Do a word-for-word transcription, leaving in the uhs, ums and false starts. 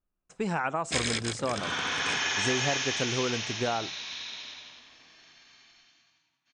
فيها عناصر من ديسونر زي هرجة اللي هو الانتقال.